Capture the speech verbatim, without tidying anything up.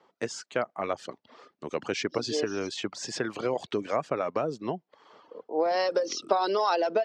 S K à la fin. Donc après, je sais pas yes. si c'est le, si c'est le vrai orthographe à la base, non? Ouais, bah, c'est pas, non, à la base,